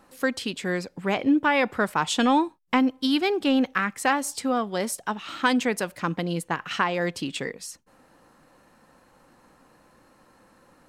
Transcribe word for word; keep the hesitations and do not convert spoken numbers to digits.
for teachers written by a professional, and even gain access to a list of hundreds of companies that hire teachers.